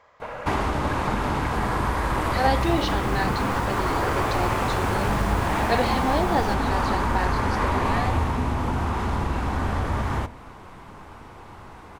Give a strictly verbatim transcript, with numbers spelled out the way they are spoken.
توجهشان معطوف به نهضت جدید شده و به حمایت از آن حضرت برخواسته بودند،